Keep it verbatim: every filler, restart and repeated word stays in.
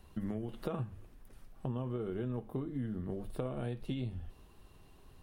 Umota. Han har vært noe umota ei tid.